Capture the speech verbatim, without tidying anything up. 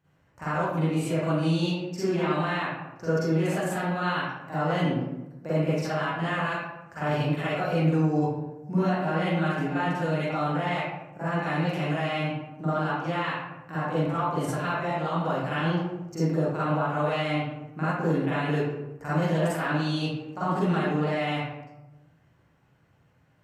ทารกอินโดนีเซียคนนี้ชื่อยาวมากเธอจึงเรียกสั้นๆว่าเอลเลนเป็นเด็กฉลาดน่ารักใครเห็นใครก็เอ็นดูเมื่อเอลเลนมาถึงบ้านเธอในตอนแรกร่างกายไม่แข็งแรงนอนหลับยากอาจเป็นเพราะเปลี่ยนสภาพแวดล้อมบ่อยครั้งจึงเกิดความหวาดระแวงมักตื่นกลางดึกทำให้เธอและสามีต้องขึ้นมาดูแล